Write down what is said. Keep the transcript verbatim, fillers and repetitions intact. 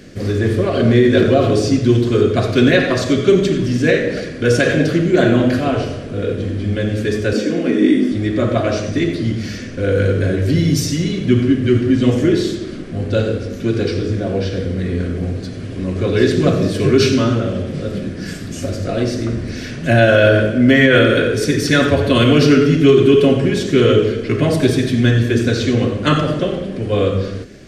Des efforts, mais d'avoir aussi d'autres partenaires, parce que comme tu le disais, ben, ça contribue à l'ancrage euh, d'une manifestation et qui n'est pas parachutée, qui euh, ben, vit ici de plus, de plus en plus. Bon, toi, tu as choisi La Rochelle, mais euh, bon, on a encore de l'espoir, tu es sur le chemin, là, là tu, tu passes par ici. Euh, mais euh, c'est important, et moi je le dis d'autant plus que je pense que c'est une manifestation importante pour... Euh,